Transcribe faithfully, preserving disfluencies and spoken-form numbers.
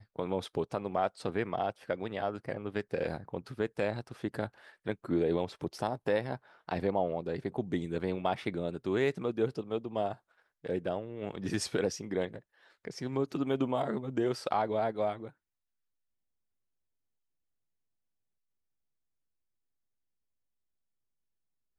Quando, vamos supor, tá no mato, só vê mato, fica agoniado querendo ver terra. Quando tu vê terra, tu fica tranquilo. Aí vamos supor, tu tá na terra, aí vem uma onda, aí vem cobrindo, aí vem um mar chegando. Tu, eita, meu Deus, tô no meio do mar. E aí dá um desespero assim grande, né? Fica assim, meu, tô no meio do mar, meu Deus, água, água, água.